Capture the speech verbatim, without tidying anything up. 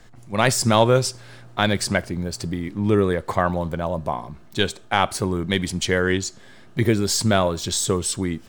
When I smell this, I'm expecting this to be literally a caramel and vanilla bomb. Just absolute, maybe some cherries, because the smell is just so sweet.